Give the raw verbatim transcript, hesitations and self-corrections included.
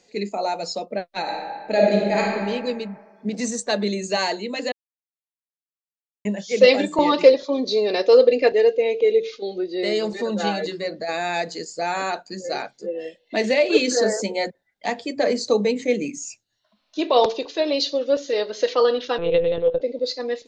que ele falava só para brincar comigo e me, me desestabilizar ali, mas era sempre com ali. Aquele fundinho, né? Toda brincadeira tem aquele fundo de Tem um de fundinho de verdade, exato, exato. É. Mas é pois isso, é. assim, é, aqui tá, estou bem feliz. Que bom, fico feliz por você. Você falando em família, eu tenho que buscar minha